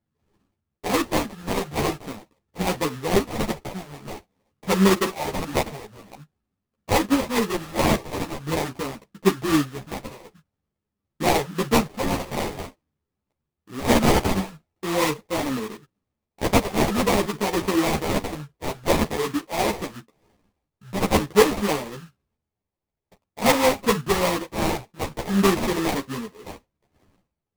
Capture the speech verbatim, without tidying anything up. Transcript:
I find it more difficult to have the right opportunity to make an obvious comment. I don't know the last thing America could do with this. Now, the big question is, honesty or honor? You guys would probably say honesty. That would be awesome. But in personally, I want to build a single cinematic universe.